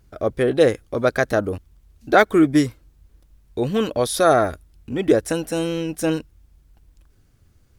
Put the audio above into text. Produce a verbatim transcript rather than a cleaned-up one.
ɔpere dɛ ɔbɛkata do. Da koro bi, ohun ɔsɔ a ne dua tententen